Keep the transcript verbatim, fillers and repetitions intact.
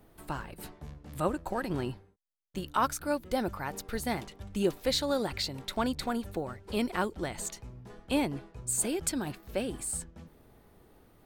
five. Vote accordingly. The Ox Grove Democrats present the official election twenty twenty-four in-out list. In, say it to my face.